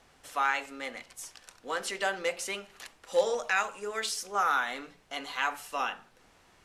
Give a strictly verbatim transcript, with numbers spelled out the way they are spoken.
five minutes. Once you're done mixing, pull out your slime and have fun.